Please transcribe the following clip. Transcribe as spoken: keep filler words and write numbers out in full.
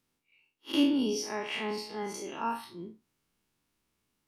Kidneys are transplanted often.